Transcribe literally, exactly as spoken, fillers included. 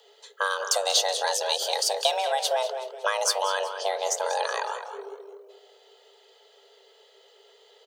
Um, to Missioner's resume here. So give me Richmond minus one here against Northern Iowa.